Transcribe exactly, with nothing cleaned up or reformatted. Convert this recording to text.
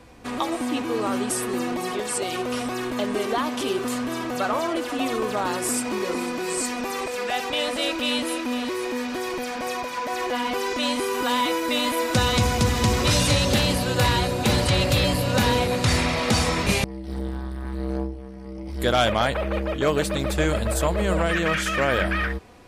All people are listening to music, and they like it, but only few of us knows that music is like this, like this, like music is life, music is life. G'day mate, you're listening to Insomnia Radio Australia.